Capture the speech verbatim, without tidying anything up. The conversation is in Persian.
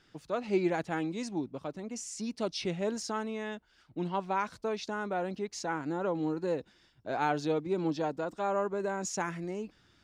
افتاد حیرت انگیز بود، به خاطر اینکه سی تا چهل ثانیه اونها وقت داشتن برای اینکه یک صحنه رو مورد ارزیابی مجدد قرار بدن. صحنه‌ای